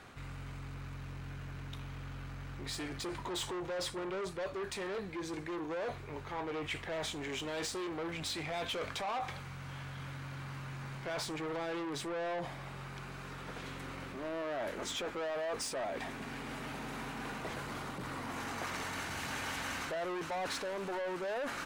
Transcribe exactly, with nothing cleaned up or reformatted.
You can see the typical school bus windows, but they're tinted. Gives it a good look. Will accommodate your passengers nicely. Emergency hatch up top. Passenger lighting as well. Alright, let's check her out outside. Battery box down below there.